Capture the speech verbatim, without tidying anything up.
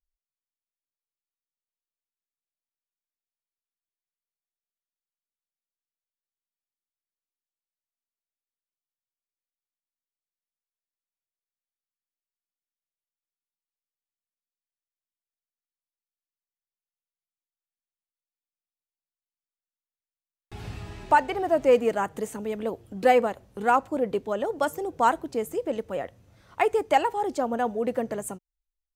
పద్దెనిమిదవ తేదీ రాత్రి సమయంలో డ్రైవర్ రాపూర్ డిపోలో బస్సును పార్కు చేసి వెళ్లిపోయాడు. అయితే తెల్లవారుజామున మూడు గంటల